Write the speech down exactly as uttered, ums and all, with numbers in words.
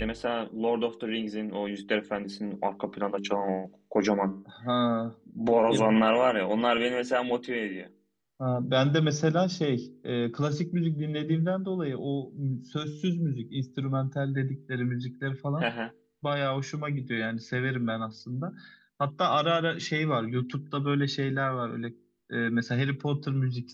Ya mesela Lord of the Rings'in, o Yüzükler Efendisi'nin arka planda çalan o kocaman Ha, borazanlar var ya, onlar beni mesela motive ediyor. ha, ben de mesela şey e, klasik müzik dinlediğimden dolayı o sözsüz müzik, instrumental dedikleri müzikler falan bayağı hoşuma gidiyor, yani severim ben aslında. Hatta ara ara şey var, YouTube'da böyle şeyler var öyle, e, mesela Harry Potter müzik